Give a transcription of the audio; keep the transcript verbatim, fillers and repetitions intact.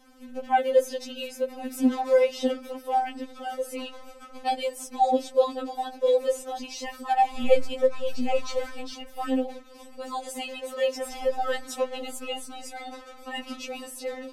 The Prime Minister to use the Pope's inauguration for foreign diplomacy, and in small which will number one ball the Scottish chef ahead in the P G A Championship final, with all this evening's latest headlines from the S B S Newsroom. I'm Katrina Stern.